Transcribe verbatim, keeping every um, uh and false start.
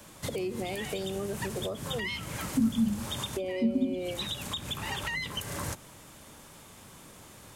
três, né? E tem uns assim que eu gosto muito. Uhum. Que é...